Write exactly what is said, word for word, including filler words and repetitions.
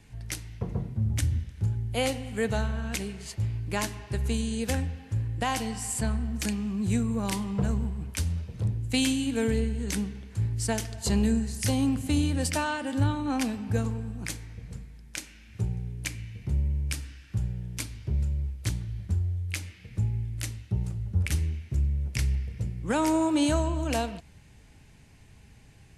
Everybody's got the fever, that is something you all know. Fever isn't such a new thing, fever started long ago. Romeo loved